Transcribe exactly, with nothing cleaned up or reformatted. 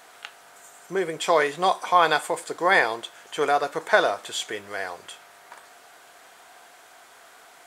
moving toy is not high enough off the ground to allow the propeller to spin round.